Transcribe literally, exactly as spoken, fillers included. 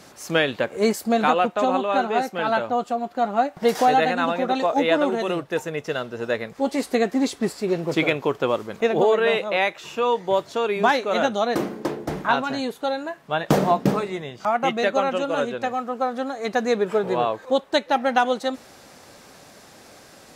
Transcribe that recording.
স্মেলটা এই স্মেলটা কালারটাও ভালো আসবে কালারটাও চমৎকার হয় এই কয়লাটা দেখেন আমাকে এত উপরে উঠতেছে নিচে নামতেছে দেখেন পঁচিশ থেকে তিরিশ পিস চিকেন করতে চিকেন করতে পারবেন ওরে একশো বছর ইউজ করা ভাই এটা ধরেন আলমারি ইউজ করেন না মানে অক্ষয় জিনিস হাওয়াটা বের করার জন্য হিটটা কন্ট্রোল করার জন্য এটা দিয়ে বের করে দিবেন প্রত্যেকটা আপনি ডাবল চেম্বার